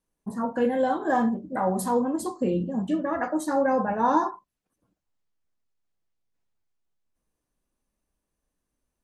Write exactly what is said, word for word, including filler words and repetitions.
sau cây nó lớn lên thì bắt đầu sâu nó mới xuất hiện, chứ còn trước đó đâu có sâu đâu bà lo.